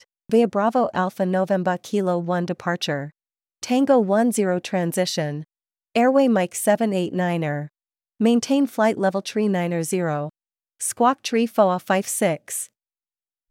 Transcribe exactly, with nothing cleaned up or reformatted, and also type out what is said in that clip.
via Bravo Alpha November Kilo one departure. Tango one zero transition. Airway Mike seven eight niner. Maintain flight level tree niner zero. Squawk tree F O A five six.